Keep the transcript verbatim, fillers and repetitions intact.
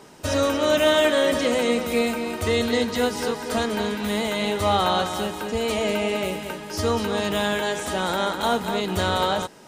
सुमरण जेके दिल जो सुखन में वास थे, सुमरण सा अविनाश।